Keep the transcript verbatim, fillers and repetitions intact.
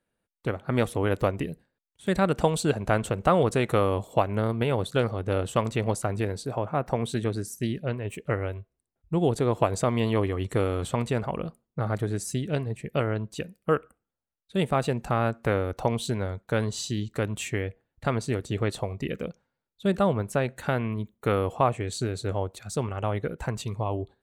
对吧？它没有所谓的断点，所以它的通式很单纯。当我这个环呢没有任何的双键或三键的时候，它的通式就是 C N H 二 N。如果我这个环上面又有一个双键好了，那它就是 C N H 二 N 减二。所以你发现它的通式呢跟吸跟缺它们是有机会重叠的。所以当我们在看一个化学式的时候，假设我们拿到一个碳氢化物，